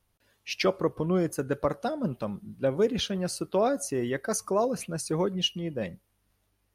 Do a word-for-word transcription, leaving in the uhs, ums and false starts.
Що пропонується департаментом для вирішення ситуації, яка склалась на сьогоднішній день?